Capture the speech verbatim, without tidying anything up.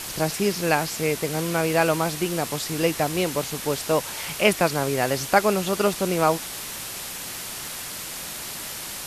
nuestras islas eh, tengan una vida lo más digna posible y también, por supuesto, estas Navidades. Está con nosotros Toni Bau.